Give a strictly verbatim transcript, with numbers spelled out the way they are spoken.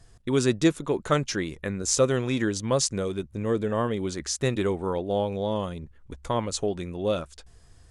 It was a difficult country, and the Southern leaders must know that the Northern Army was extended over a long line, with Thomas holding the left.